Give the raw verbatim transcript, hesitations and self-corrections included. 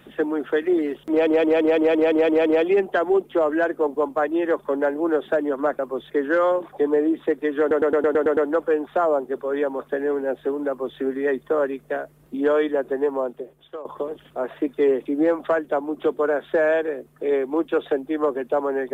Soy muy feliz, me, me, me, me, me, me, me, me alienta mucho hablar con compañeros con algunos años más que yo, que me dice que yo no, no, no, no, no, no pensaban que podíamos tener una segunda posibilidad histórica y hoy la tenemos ante los ojos, así que si bien falta mucho por hacer, eh, muchos sentimos que estamos en el